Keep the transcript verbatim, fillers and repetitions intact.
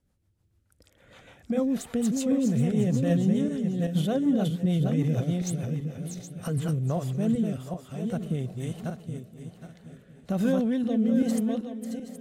Meu pensioen hier in Berlin zonder niet meer also noch weniger, dat geht nicht. Dafür will der Minister